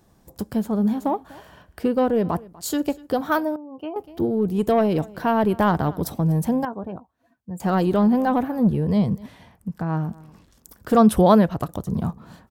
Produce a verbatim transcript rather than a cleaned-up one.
어떻게 해서든 해서 그거를 맞추게끔 하는 게 또 리더의 역할이다라고 저는 생각을 해요. 제가 이런 생각을 하는 이유는 그러니까 그런 조언을 받았거든요.